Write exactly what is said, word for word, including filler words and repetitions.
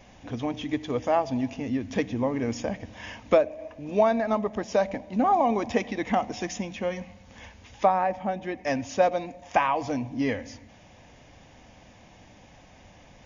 Because once you get to a thousand, you can't. It'll take you longer than a second. But one number per second. You know how long it would take you to count to sixteen trillion? five hundred seven thousand years.